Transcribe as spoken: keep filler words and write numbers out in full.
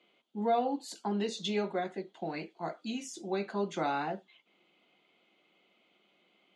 Roads on this geographic point are East Waco Drive